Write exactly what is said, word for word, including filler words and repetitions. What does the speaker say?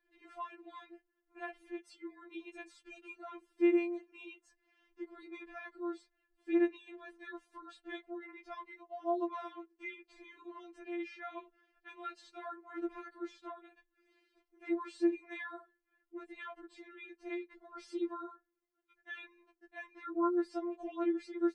You find one that fits your needs. And speaking of fitting needs, the Green Bay Packers fit a need with their first pick. We're going to be talking all about day two on today's show. And let's start where the Packers started. They were sitting there with the opportunity to take a receiver, and, and there were some quality receivers